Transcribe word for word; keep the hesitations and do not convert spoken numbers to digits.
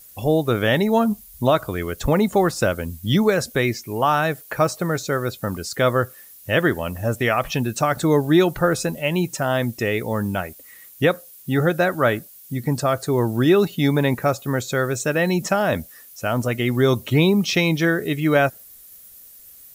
hold of anyone? Luckily, with twenty-four seven U S-based live customer service from Discover, everyone has the option to talk to a real person anytime, day or night. Yep, you heard that right. You can talk to a real human in customer service at any time. Sounds like a real game changer if you ask.